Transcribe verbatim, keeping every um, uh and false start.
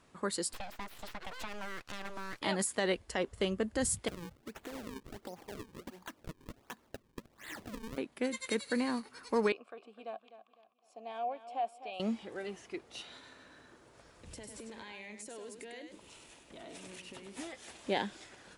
horses an aesthetic type thing, but does stay. Right, good, good for now. We're waiting for it to heat up. So now we're testing. Get ready to scooch. Testing the iron. So it was good? Yeah, I'm gonna show you. Yeah.